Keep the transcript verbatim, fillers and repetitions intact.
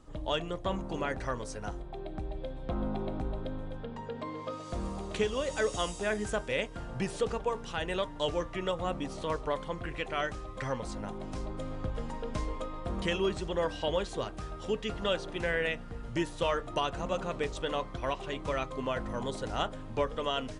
অন্যতম কুমাৰ ধৰ্মসেনা খেলুৱৈ আৰু আম্পায়াৰ হিচাপে বিশ্বকাপৰ ফাইনেলত অৱতীৰ্ণ হোৱা বিশ্বৰ প্ৰথম ক্ৰিকেটাৰ ধৰ্মসেনা খেলুৱৈ জীৱনৰ সময়ছোৱাত সুতীক্ষ্ণ স্পিনাৰেৰে বিশ্বৰ বাঘা বাঘা বেটছমেনক ধৰাশায়ী কৰা কুমাৰ ধৰ্মসেনা বৰ্তমান